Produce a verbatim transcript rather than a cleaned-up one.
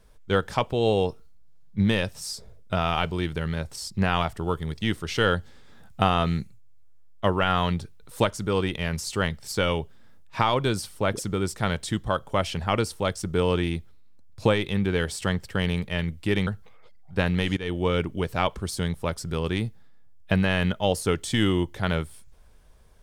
there are a couple myths, uh, I believe they're myths now after working with you for sure, um, around flexibility and strength. So how does flexibility, this kind of two-part question, how does flexibility play into their strength training and getting than maybe they would without pursuing flexibility? And then also, too, kind of